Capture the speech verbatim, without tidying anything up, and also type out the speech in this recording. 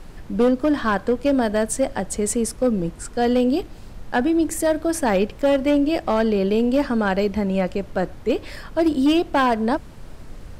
बिल्कुल हाथों के मदद से अच्छे से इसको मिक्स कर लेंगे। अभी मिक्सर को साइड कर देंगे और ले लेंगे हमारे धनिया के पत्ते। और ये पार ना